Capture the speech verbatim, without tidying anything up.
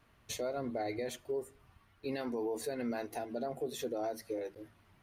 شوهرم برگشت گفت اینم با گفتن من تنبلم خودشو راحت کرده.